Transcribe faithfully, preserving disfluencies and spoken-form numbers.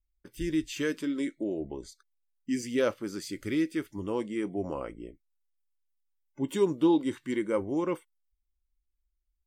квартире тщательный обыск, изъяв и засекретив многие бумаги. Путем долгих переговоров